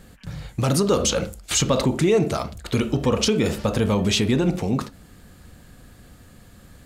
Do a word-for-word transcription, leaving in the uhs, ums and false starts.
Bardzo dobrze. W przypadku klienta, który uporczywie wpatrywałby się w jeden punkt,